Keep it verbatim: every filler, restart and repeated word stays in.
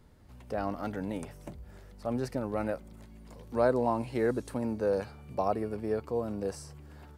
down underneath. So I'm just going to run it right along here between the body of the vehicle and this